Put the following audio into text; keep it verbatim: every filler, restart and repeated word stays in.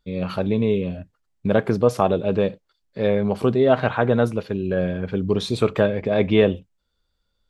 يعني خليني نركز بس على الاداء. آه، المفروض ايه اخر حاجه نازله في ال- في البروسيسور ك- كاجيال؟